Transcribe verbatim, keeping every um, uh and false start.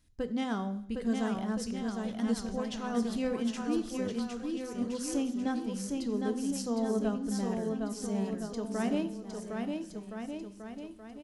But now, because now, I ask it, and this poor child here entreats it, it will say nothing to a living soul about the matter. Till Friday, till Friday, till Friday, till Friday.